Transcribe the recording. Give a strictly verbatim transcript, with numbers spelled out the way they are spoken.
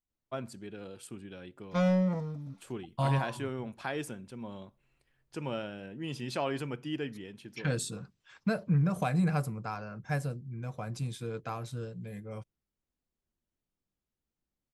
万级别的数据的一个处理，而且还是要用 Python 这么这么运行效率这么低的语言去做。确实，那你的环境它怎么搭的 ？Python 你的环境是搭的是哪个？